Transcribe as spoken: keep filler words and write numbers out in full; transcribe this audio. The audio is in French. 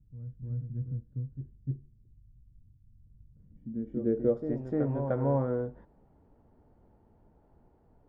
Ouais, ouais, je suis d'accord avec toi. Et- Je suis d'accord. C'est, c'est notamment, euh,